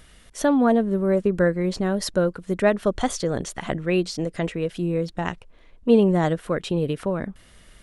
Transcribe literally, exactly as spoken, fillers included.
Some one of the worthy burghers now spoke of the dreadful pestilence that had raged in the country a few years back, meaning that of fourteen eighty-four.